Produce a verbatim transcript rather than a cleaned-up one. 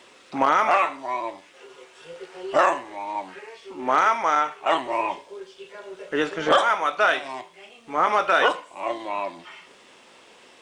Мама. Мама. Я скажи, мама, дай. Мама, дай.